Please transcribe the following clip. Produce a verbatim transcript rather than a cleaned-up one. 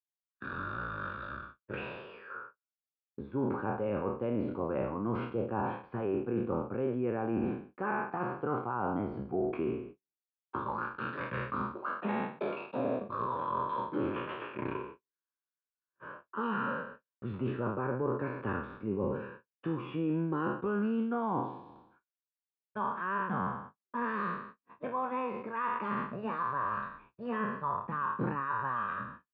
Zúbchatého teniskového nožteka sa jej pritom predierali katastrofálne zvuky. Ah, vzdychla Barborka starostlivo. Tuším, má plný nos. No áno. Ah, lebo že je skrátka hňavá. Ja som tá pravá.